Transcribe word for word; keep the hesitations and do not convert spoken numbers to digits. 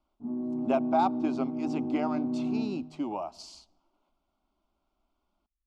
that baptism is a guarantee to us